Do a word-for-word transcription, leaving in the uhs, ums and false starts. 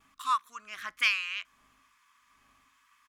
ขอบคุณไงคะเจ๊